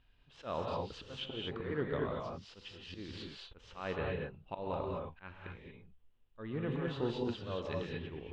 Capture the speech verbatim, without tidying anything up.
themselves, especially the greater gods, such as Zeus, Poseidon, Apollo, Athene, are universals as well as individuals.